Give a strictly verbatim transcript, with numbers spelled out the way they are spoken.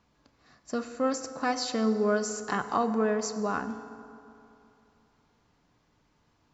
The first question was an obvious one.